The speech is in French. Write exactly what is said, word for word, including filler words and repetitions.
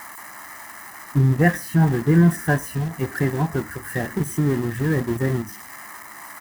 Une version de démonstration est présente pour faire essayer le jeu à des amis.